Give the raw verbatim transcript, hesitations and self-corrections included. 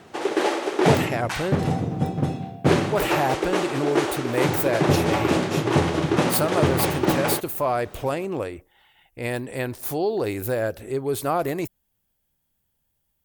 What happened? What happened in order to make that change? Some of us can testify plainly and, and fully that it was not anything